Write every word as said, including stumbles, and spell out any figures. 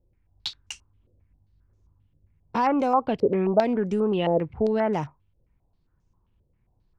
Hande wakkati ɗum ɓandu duniyaru fu wela.